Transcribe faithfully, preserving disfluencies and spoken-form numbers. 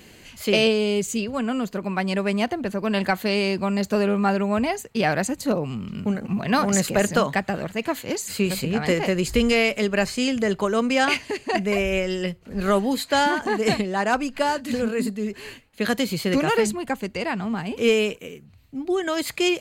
Sí. Eh, sí, bueno, nuestro compañero Beñat empezó con el café, con esto de los madrugones, y ahora se ha hecho un, un, bueno, un es experto. Es un catador de cafés. Sí, sí, te, te distingue el Brasil del Colombia, del Robusta, del Arábica. De los, fíjate si sé de Tú café. No eres muy cafetera, ¿no, Mai? Eh, eh, Bueno, es que